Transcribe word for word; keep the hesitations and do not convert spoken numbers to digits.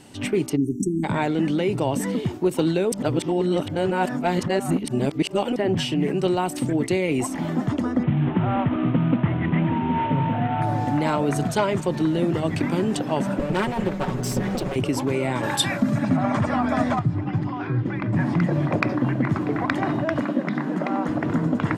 Street in Victoria Island, Lagos, with a low that was no attention in the last four days. Now is the time for the lone occupant of Man in the Box to make his way out.